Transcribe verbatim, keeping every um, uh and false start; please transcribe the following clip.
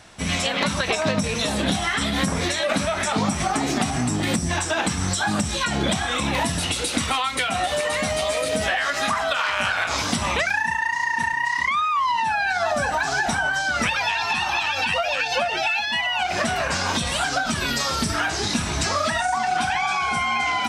It looks like it could be. Conga. There's his style.